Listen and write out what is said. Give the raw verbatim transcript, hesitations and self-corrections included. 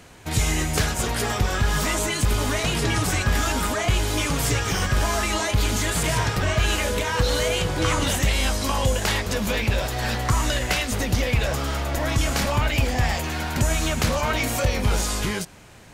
This is parade music, good grade music. Party like you just got paid or got late music. I'm the amp mode activator, I'm the instigator. Bring your party hat, bring your party favors. Here's